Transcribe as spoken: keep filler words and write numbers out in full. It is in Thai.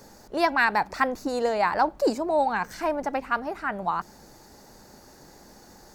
เรียกมาแบบทันทีเลยอะแล้วกี่ชั่วโมงอะใครมันจะไปทำให้ทันวะ